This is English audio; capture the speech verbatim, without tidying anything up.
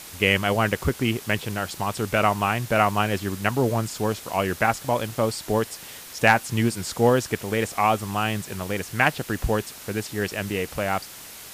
game, I wanted to quickly mention our sponsor, BetOnline. BetOnline is your number one source for all your basketball info, sports, stats, news, and scores. Get the latest odds and lines and the latest matchup reports for this year's N B A playoffs